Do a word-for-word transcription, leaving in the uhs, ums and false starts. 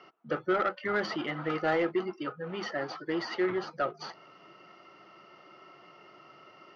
The poor accuracy and reliability of the missiles raised serious doubts.